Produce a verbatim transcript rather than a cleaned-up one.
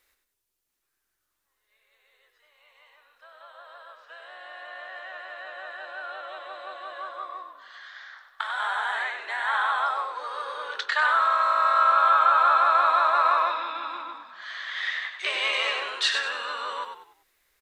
Into